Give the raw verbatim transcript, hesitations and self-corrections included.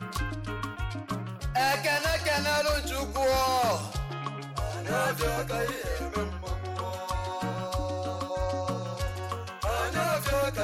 ekene kenelu Chukwu anyafia ka ihe